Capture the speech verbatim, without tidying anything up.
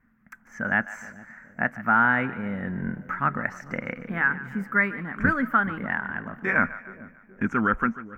So that's that's Vi in Progress Day. Yeah, she's great in it. Really funny. Yeah, I love it. Yeah, it's a reference